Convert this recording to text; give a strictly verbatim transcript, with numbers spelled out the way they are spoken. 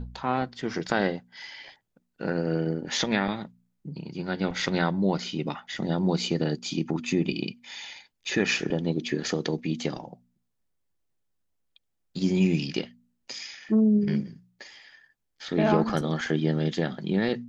他就是在呃生涯应该叫生涯末期吧，生涯末期的几部剧里，确实的那个角色都比较阴郁一点，嗯，嗯，所以有了解，可能是因为这样，因为